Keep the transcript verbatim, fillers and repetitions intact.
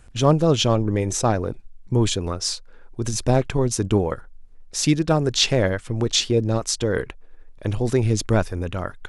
Jean Valjean remained silent, motionless, with his back towards the door, seated on the chair from which he had not stirred, and holding his breath in the dark.